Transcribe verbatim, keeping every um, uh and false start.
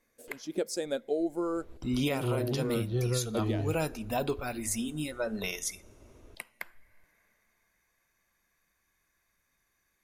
And she kept saying that over. Gli arrangiamenti sono a cura di Dado Parisini e Vallesi.